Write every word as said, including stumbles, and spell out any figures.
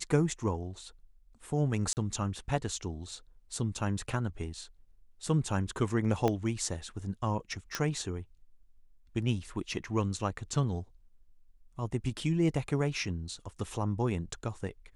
ghost rolls, forming sometimes pedestals, sometimes canopies, sometimes covering the whole recess with an arch of tracery, beneath which it runs like a tunnel, are the peculiar decorations of the flamboyant Gothic.